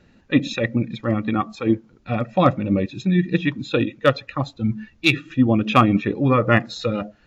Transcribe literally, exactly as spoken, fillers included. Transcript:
Each segment is rounding up to uh, five millimeters, and you, as you can see, you can go to custom if you want to change it, although that's uh,